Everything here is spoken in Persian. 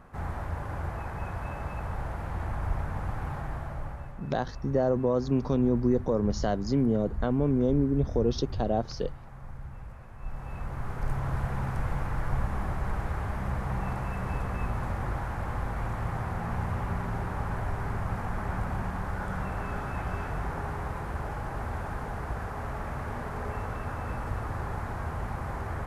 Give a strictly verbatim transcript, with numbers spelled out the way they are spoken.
وقتی در رو باز میکنی و بوی قرمه سبزی میاد، اما میای میبینی خورش کرفسه.